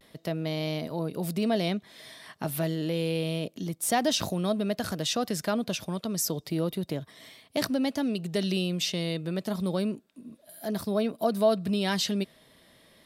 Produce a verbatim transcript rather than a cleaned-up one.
שאתם עובדים עליהם, אבל לצד השכונות באמת החדשות, הזכרנו את השכונות המסורתיות יותר. איך באמת המגדלים, שבאמת אנחנו רואים, אנחנו רואים עוד ועוד בנייה של מגדלים,